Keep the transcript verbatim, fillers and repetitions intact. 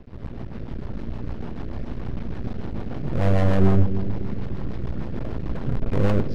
Um, okay, let's